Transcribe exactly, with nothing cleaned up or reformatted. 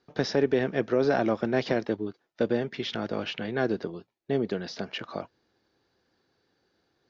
پسری بهم ابراز علاقه نکرده بود و بهم پیشنهاد آشنایی نداده بود. نمیدونستم چه کار.